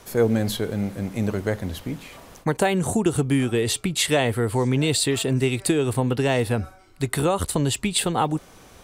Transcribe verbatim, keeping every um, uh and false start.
veel mensen een, een indrukwekkende speech. Martijn Goedegeburen is speechschrijver voor ministers en directeuren van bedrijven. De kracht van de speech van Abu